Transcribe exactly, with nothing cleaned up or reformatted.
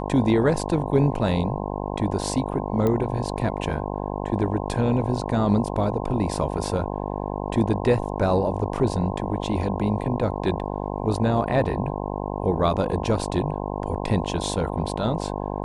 To the arrest of Gwynplaine, to the secret mode of his capture, to the return of his garments by the police officer, to the death bell of the prison to which he had been conducted, was now added, or rather adjusted, portentous circumstance,